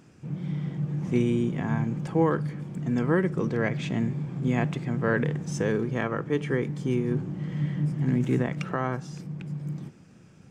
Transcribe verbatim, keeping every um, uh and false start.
the um, torque in the vertical direction, you have to convert it. So we have our pitch rate Q, and we do that cross